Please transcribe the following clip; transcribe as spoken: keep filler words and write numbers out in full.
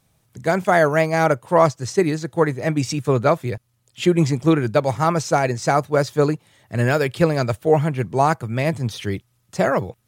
The gunfire rang out across the city. This is according to N B C Philadelphia. Shootings included a double homicide in southwest Philly and another killing on the four hundred block of Manton Street. Terrible.